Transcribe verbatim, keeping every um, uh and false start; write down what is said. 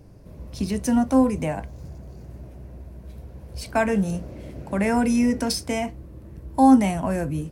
記述の通りである。しかるに、これを理由として、法然及び